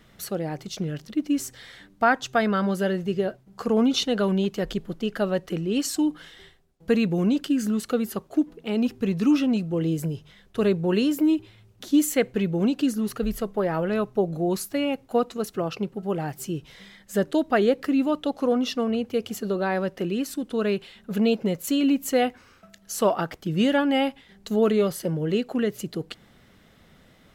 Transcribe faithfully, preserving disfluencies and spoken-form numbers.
psoriatični artritis, pač pa imamo zaradi tega kroničnega vnetja, ki poteka v telesu, pri bolnikih z luskavico kup enih pridruženih bolezni. Torej bolezni, ki se pri bolnikih z luskavico pojavljajo pogosteje kot v splošni populaciji. Zato pa je krivo to kronično vnetje, ki se dogaja v telesu, torej vnetne celice so aktivirane, tvorijo se molekule citokine.